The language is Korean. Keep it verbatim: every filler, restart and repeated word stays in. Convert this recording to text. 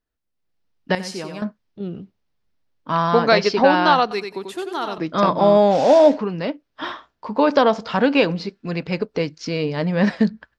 날씨 영향? 응. 아, 뭔가 이게 더운 날씨가, 나라도 있고 추운 나라도 어, 어, 있잖아. 어, 그렇네. 헉, 그거에 따라서 다르게 음식물이 배급될지, 아니면,